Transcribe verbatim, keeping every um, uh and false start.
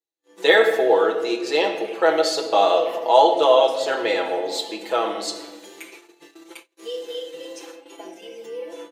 Therefore, the example premise above, all dogs are mammals, becomes